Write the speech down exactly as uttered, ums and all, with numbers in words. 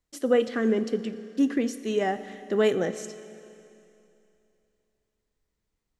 the wait time and to decrease the, uh, the wait list.